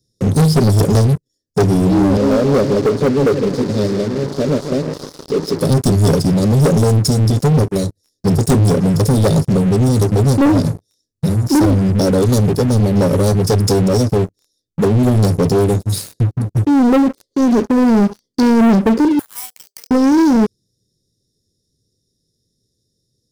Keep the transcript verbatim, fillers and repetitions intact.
rất là hiện lên. Bởi vì nó ngược là cũng không có được cái chuyện hàng nó khá là khác. Để chỉ có tìm hiểu thì nó mới hiện lên trên YouTube được, là mình có tìm hiểu, mình có theo dõi thì mình mới nghe được mấy nhạc của họ. Xong vào đấy là một cái mà mình mở ra một chân từ mới là thôi đúng như nhạc của tôi luôn. Ừ, đúng. Thì tôi là mình cũng thích